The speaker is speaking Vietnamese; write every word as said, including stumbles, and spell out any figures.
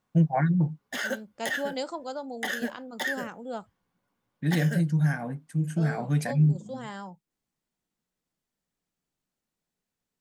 Không có đâu. Ừm, cà chua nếu không có rau mùng thì ăn bằng su hào cũng được. Thế thì em thay su hào đi, su su hào Ừ, hơi cháy tôm bổ su hào.